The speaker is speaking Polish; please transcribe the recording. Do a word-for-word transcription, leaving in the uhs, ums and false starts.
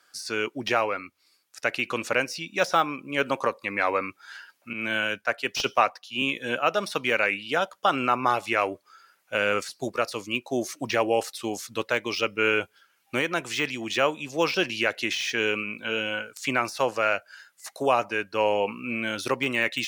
z udziałem w takiej konferencji. Ja sam niejednokrotnie miałem takie przypadki. Adam Sobieraj, jak pan namawiał współpracowników, udziałowców do tego, żeby no jednak wzięli udział i włożyli jakieś finansowe wkłady do zrobienia jakiejś